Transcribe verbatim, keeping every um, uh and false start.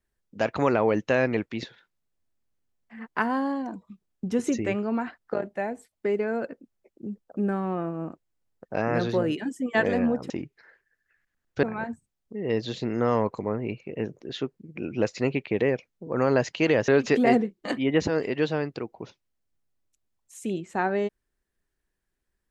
dar como la vuelta en el piso. Ah, yo sí Sí. tengo mascotas, pero no, Ah, no he eso sí. podido enseñarles Eh, mucho sí. Pero más. eso sí, no, como dije, es- eso las tienen que querer. Bueno, las quiere hacer. se- eh, Claro, Y ellas saben- ellos saben trucos. sí, sabe.